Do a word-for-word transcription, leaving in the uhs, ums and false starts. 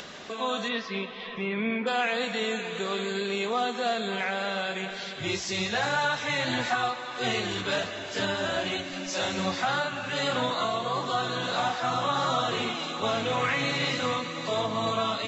القدس من بعد الذل وذا العار بسلاح الحق البتار سنحرر أرض الأحرار ونعيد الطهر